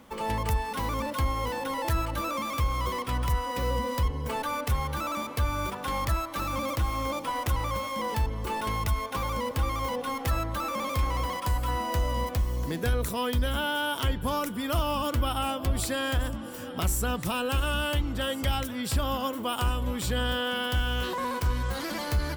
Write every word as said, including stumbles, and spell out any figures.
دل خاینه ای پار بیرار به اموشه مثل پلنگ جنگل ویشار به اموشه